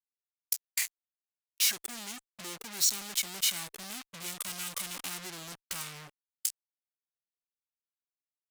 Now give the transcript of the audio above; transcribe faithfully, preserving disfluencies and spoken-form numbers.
kikumi bw'okubisaamu kimu kyakuna byenkanankana abiri mu ttaano.